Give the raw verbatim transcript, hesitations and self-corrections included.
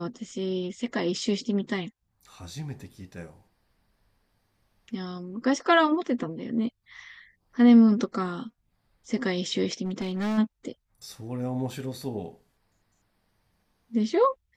私、世界一周してみたい。初めて聞いたよ。いやー、昔から思ってたんだよね。ハネムーンとか、世界一周してみたいなって。それは面白そでしょ？